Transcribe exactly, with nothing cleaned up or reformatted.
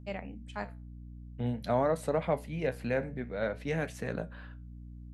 يعني مش عارفة. مم. او انا الصراحة في افلام بيبقى فيها رسالة